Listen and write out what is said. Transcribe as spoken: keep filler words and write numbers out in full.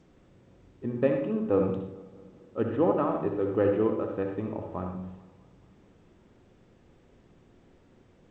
In banking terms, a drawdown is a gradual accessing of funds.